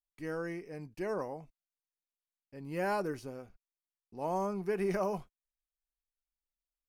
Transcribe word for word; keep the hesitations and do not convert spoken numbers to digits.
Gary and Daryl. And yeah, there's a long video